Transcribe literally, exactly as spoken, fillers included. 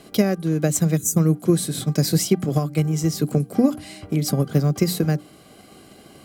syndicats de bassins versants locaux se sont associés pour organiser ce concours. Ils sont représentés ce matin